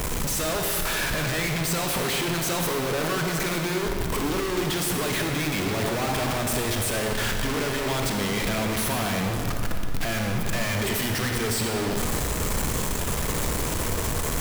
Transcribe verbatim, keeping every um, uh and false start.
himself and hang himself or shoot himself or whatever he's going to do, but literally just like Houdini, like walk up on stage and say, do whatever you want to me and I'll be fine, and and if you drink this you'll